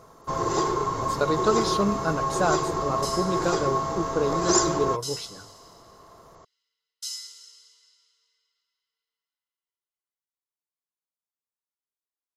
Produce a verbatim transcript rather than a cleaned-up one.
Els territoris són annexats a la República d'Ucraïna i Bielorússia.